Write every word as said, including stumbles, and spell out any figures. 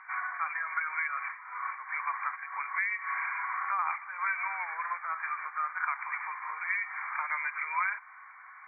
ძალიან ბევრი არის სოფლიო ხალხსახსეკვები და ასევე ნუ ორმოცდაათი ორმოცდაათზე ქართული ფოლკლორი თანამედროვე